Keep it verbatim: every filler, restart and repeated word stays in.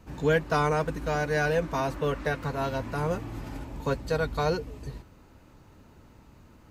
කුවේට් තානාපති කාර්යාලයෙන් පාස්පෝර්ට් එකක් හදාගත්තාම කොච්චර කල්